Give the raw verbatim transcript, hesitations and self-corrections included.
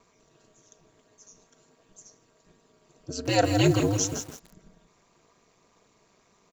сбер мне грустно